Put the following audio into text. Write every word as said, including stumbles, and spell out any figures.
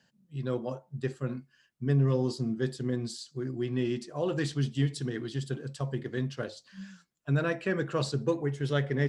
you know, what different minerals and vitamins we, we need. All of this was new to me. It was just a, a topic of interest. And then I came across a book which was like an